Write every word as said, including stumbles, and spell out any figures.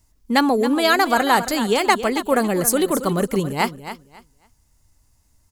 நம்ம உண்மையான வரலாற்றை ஏன்டா பள்ளிக்கூடங்கள்ல சொல்லிக் கொடுக்க மறுக்கிறீங்க?